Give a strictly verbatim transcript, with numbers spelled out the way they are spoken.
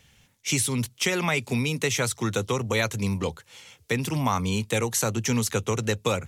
și sunt cel mai cu minte și ascultător băiat din bloc. Pentru mami, te rog să aduci un uscător de păr.